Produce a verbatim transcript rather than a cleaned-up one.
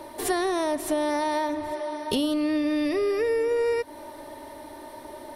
فافا إن